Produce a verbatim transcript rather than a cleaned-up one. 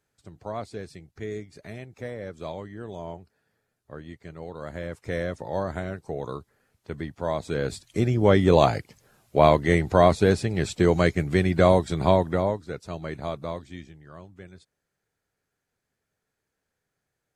processing pigs and calves all year long, or you can order a half calf or a hind quarter to be processed any way you like. Wild Game Processing is still making Vinny dogs and hog dogs. That's homemade hot dogs using your own venison.